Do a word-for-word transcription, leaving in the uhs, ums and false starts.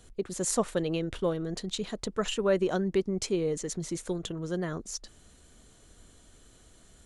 It was a softening employment, and she had to brush away the unbidden tears as Missus Thornton was announced.